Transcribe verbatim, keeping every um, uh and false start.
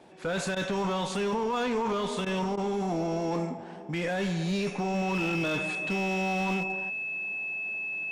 فستبصر ويبصرون بأيكم المفتون